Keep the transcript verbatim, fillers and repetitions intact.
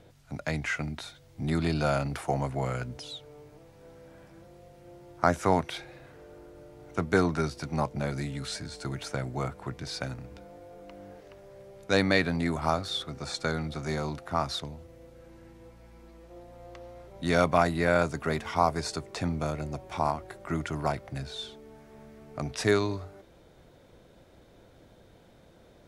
an ancient, newly learned form of words. I thought the builders did not know the uses to which their work would descend. They made a new house with the stones of the old castle. Year by year, the great harvest of timber in the park grew to ripeness, until